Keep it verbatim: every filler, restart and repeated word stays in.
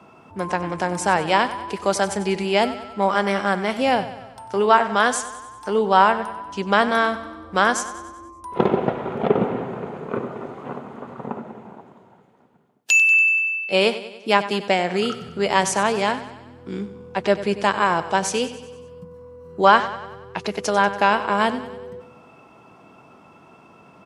Mentang-mentang saya di kosan sendirian mau aneh-aneh ya. Keluar mas, keluar. Gimana mas? Eh, Yati Peri, W A saya. Hmm, ada berita apa sih? Wah, ada kecelakaan.